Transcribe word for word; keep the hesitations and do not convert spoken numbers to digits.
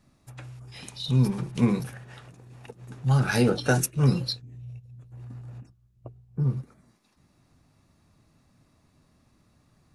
嗯嗯，哇，还有蛋，嗯嗯